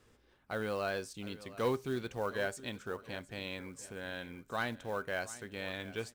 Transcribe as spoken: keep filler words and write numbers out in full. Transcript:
I realized you need to go through the Torghast intro campaigns, then grind Torghast again, just